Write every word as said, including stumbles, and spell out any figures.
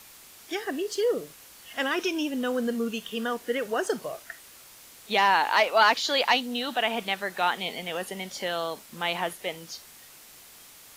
Yeah, me too. And I didn't even know when the movie came out that it was a book. Yeah, I well, actually, I knew, but I had never gotten it, and it wasn't until my husband